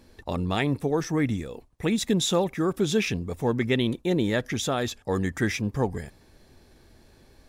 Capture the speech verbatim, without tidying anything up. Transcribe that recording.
On MindForce Radio, please consult your physician before beginning any exercise or nutrition program.